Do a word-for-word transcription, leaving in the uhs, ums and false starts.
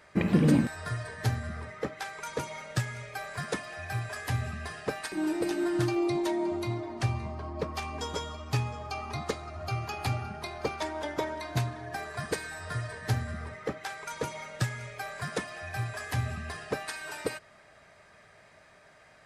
Gini.